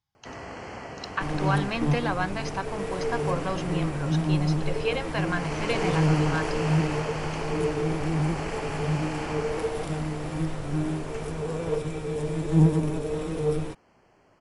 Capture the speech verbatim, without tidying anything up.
Actualmente la banda está compuesta por dos miembros, quienes prefieren permanecer en el anonimato.